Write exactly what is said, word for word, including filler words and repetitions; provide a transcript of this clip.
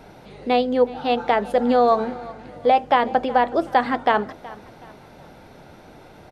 ในยุคแห่งการเสื่อมโยงและการปฏิวัติอุตสาหกรรม